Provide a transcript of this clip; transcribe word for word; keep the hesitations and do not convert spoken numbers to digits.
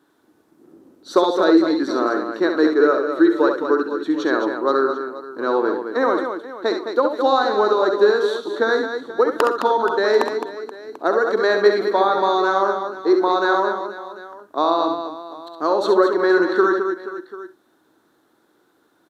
Saltai E V design. You can't make it up. Free flight converted to two channel, rudder and elevator. Anyways, hey, don't fly in weather like this, okay? Wait for a calmer day. I recommend maybe five mile an hour, eight mile an hour. Um, I also recommend and encourage